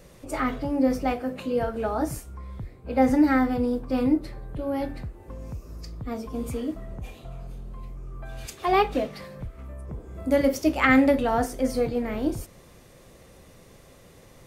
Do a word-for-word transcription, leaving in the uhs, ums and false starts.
It's acting just like a clear gloss. It doesn't have any tint to it, as you can see. I like it. The lipstick and the gloss is really nice.